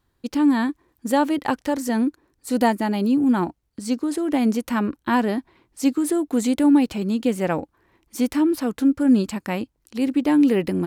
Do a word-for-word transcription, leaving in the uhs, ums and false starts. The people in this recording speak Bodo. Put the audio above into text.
बिथाङा जावेद अख्तरजों जुदा जानायनि उनाव जिगुजौ दाइनजिथाम आरो जिगुजौ गुजिद' मायथाइनि गेजेराव जिथाम सावथुनफोरनि थाखाय लिरबिदां लिरदोंमोन।